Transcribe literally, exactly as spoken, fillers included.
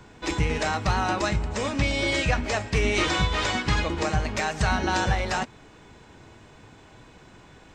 Tira baway, humigap-gapi, kung walang kasalalay lang.